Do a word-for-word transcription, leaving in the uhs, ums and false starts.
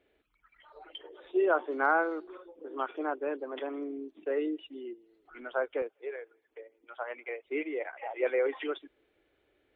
Sí, al final, pues imagínate, te meten seis y, y no sabes qué decir, es que no sabía ni qué decir y a, a día de hoy sigo sin